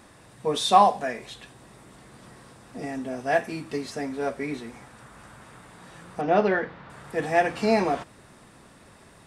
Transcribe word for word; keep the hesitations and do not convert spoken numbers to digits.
was salt-based, and uh, that eat these things up easy. Another, it had a cam up.